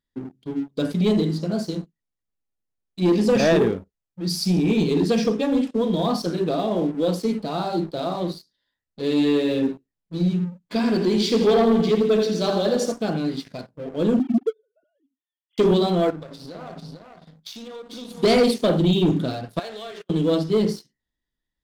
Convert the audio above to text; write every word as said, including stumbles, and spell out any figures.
do, da filhinha deles que ia nascer. E eles achou... Sério? Sim, eles achou piamente, falou, nossa, legal, vou aceitar e tal. É, e, cara, daí chegou lá no dia do batizado, olha a sacanagem, cara. Olha, chegou lá na hora do batizado, tinha outros dez padrinhos, cara. Faz lógico um negócio desse?